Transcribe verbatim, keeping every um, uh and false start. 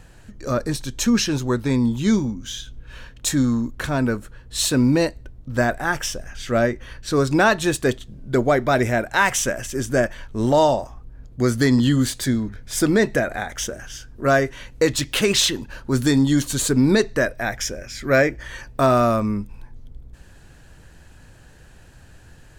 Uh, institutions were then used to kind of cement that access, right? So it's not just that the white body had access, it's that law was then used to cement that access, right? Education was then used to cement that access, right? Um,